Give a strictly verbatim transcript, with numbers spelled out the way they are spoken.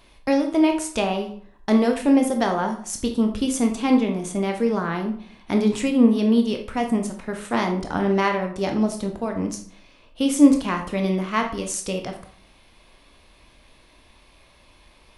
Early the next day, a note from Isabella, speaking peace and tenderness in every line, and entreating the immediate presence of her friend on a matter of the utmost importance, hastened Catherine in the happiest state of